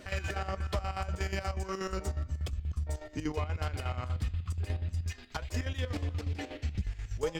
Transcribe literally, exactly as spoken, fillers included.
As a party a world, you wanna know. I tell you, when you